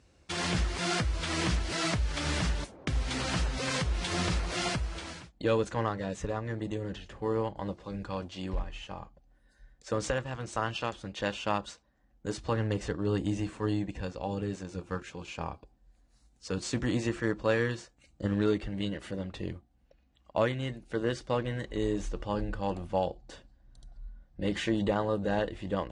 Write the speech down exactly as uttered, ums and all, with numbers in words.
Yo, what's going on, guys? Today I'm going to be doing a tutorial on the plugin called G U I Shop. So instead of having sign shops and chest shops, this plugin makes it really easy for you because all it is is a virtual shop. So it's super easy for your players and really convenient for them too. All you need for this plugin is the plugin called Vault. Make sure you download that if you don't